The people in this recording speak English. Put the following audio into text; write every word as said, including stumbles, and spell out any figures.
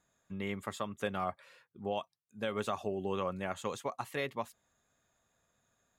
name for something or what, there was a whole load on there. So it's what a thread with